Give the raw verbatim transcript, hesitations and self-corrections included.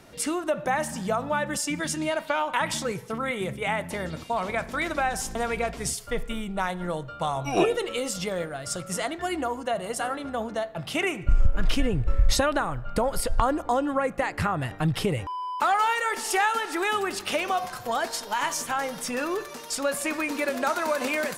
Two of the best young wide receivers in the N F L. Actually, three if you add Terry McLaurin. We got three of the best, and then we got this fifty-nine-year-old bum. Who even is Jerry Rice? Like, does anybody know who that is? I don't even know who that... I'm kidding. I'm kidding. Settle down. Don't un unwrite that comment. I'm kidding. All right, our challenge wheel, which came up clutch last time, too. So let's see if we can get another one here.